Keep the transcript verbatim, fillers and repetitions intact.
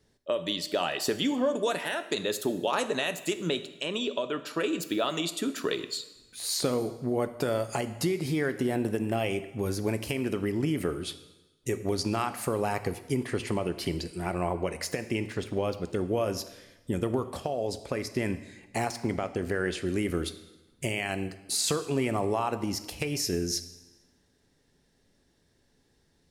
of these guys. Have you heard what happened as to why the Nats didn't make any other trades beyond these two trades? So what uh, I did hear at the end of the night was when it came to the relievers, it was not for lack of interest from other teams. And I don't know what extent the interest was, but there was, you know, there were calls placed in asking about their various relievers. And certainly in a lot of these cases,